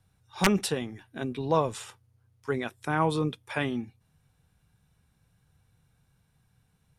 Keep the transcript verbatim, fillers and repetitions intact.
Hunting and love bring a thousand pain.